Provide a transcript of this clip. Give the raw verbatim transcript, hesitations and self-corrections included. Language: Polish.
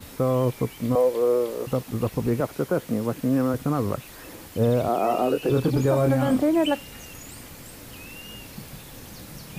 to, to no, zapobiegawcze też nie, właśnie nie wiem jak to nazwać. A, ale tego typu działania...